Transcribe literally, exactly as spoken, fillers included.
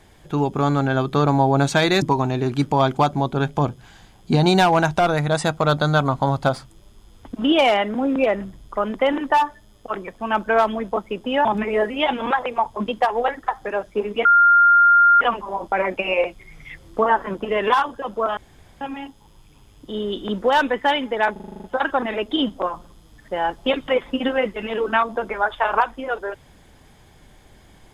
Estuvo probando en el Autódromo Buenos Aires con el equipo Alquat Motorsport. Y Anina, buenas tardes, gracias por atendernos, ¿cómo estás? Bien, muy bien, contenta porque fue una prueba muy positiva. Mediodía nomás dimos poquitas vueltas, pero sirvieron como para que pueda sentir el auto, pueda y, y pueda empezar a interactuar con el equipo. O sea, siempre sirve tener un auto que vaya rápido, pero